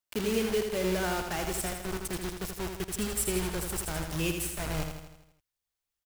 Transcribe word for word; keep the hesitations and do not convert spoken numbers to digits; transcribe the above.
gelingt wird, wenn äh, beide Seiten uns natürlich das Kompliziert sehen, dass das dann jetzt eine